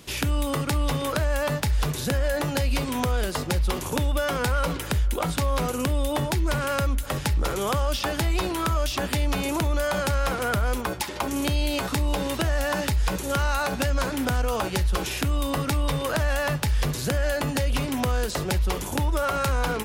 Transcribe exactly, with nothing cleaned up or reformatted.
شروع زندگی ما اسم تو خوبم با تو آرومم من عاشق این عاشقی میمونم میکوبه قلب من برای تو شروع زندگی ما اسم تو خوبم